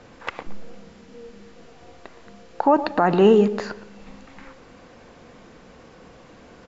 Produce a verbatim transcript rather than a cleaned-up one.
Кот болеет.